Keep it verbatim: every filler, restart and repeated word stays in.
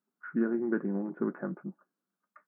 schwierigen Bedingungen zu bekämpfen.